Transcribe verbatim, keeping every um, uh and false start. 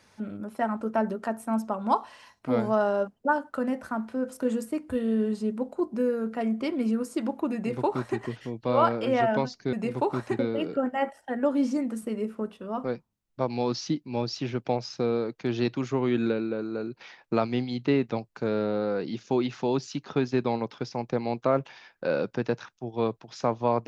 me faire un total de quatre séances par mois pour Ouais. euh, voilà, connaître un peu, parce que je sais que j'ai beaucoup de qualités, mais j'ai aussi beaucoup de défauts, Beaucoup de défauts. tu vois, Bah, et je euh, pense que de défauts, beaucoup j'aimerais de... connaître l'origine de ces défauts, tu vois. Ouais. Bah, moi aussi, moi aussi, je pense euh, que j'ai toujours eu la, la- la- la même idée. Donc, euh, il faut, il faut aussi creuser dans notre santé mentale, euh, peut-être pour, euh, pour savoir